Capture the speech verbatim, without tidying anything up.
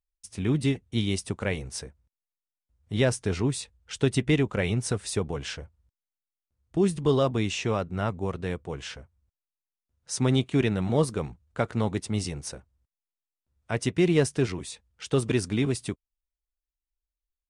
Есть люди и есть украинцы. Я стыжусь, что теперь украинцев все больше. Пусть была бы еще одна гордая Польша. С маникюренным мозгом, как ноготь мизинца. А теперь я стыжусь, что с брезгливостью